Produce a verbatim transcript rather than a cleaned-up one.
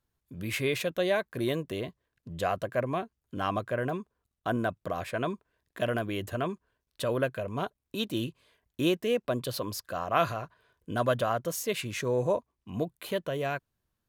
विशेषतया क्रियन्ते जातकर्म नामकरणम् अन्नप्राशनं कर्णवेधनं चौलकर्म इति एते पञ्चसंस्काराः नवजातस्य शिशोः मुख्यतया